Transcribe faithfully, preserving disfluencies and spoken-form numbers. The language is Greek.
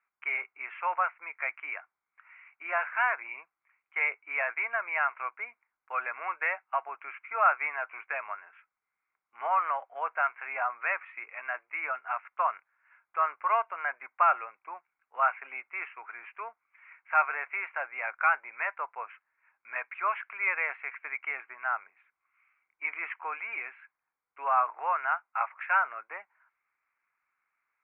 και ισόβαθμη κακία. Οι αρχάριοι και οι αδύναμοι άνθρωποι πολεμούνται από τους πιο αδύνατους δαίμονες. Μόνο όταν θριαμβεύσει εναντίον αυτών των πρώτων αντιπάλων του ο αθλητής του Χριστού, θα βρεθεί σταδιακά αντιμέτωπος με πιο σκληρές εχθρικές δυνάμεις. Οι δυσκολίες του αγώνα αυξάνονται